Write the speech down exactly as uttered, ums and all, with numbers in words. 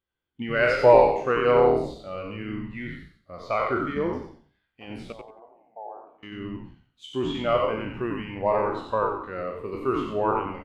new asphalt trails, uh, new youth uh, soccer field, and so looking forward to sprucing up and improving Waterworks Park uh, for the first ward in the